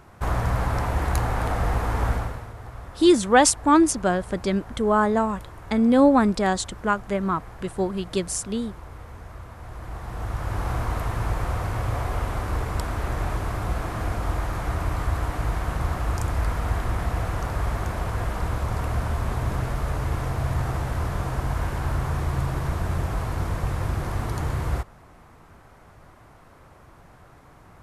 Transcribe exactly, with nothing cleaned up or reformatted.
He is responsible for them to our Lord, and no one dares to pluck them up before he gives leave.